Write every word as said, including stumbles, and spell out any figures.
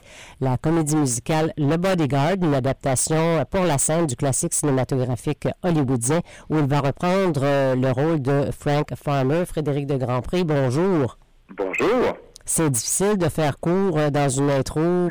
La comédie musicale Le Bodyguard, une adaptation pour la scène du classique cinématographique hollywoodien où il va reprendre le rôle de Frank Farmer. Frédéric de Grandpré, bonjour. Bonjour. C'est difficile de faire court dans une intro